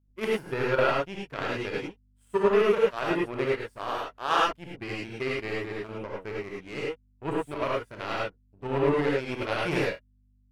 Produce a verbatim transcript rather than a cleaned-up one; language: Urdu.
اس دیورات کی کاریگری سونے کے خالص ہونے کے ساتھ آپ کی بیٹی کے بیٹے کے لیے حسن اور صنعت دونوں کے یقین بناتی ہے.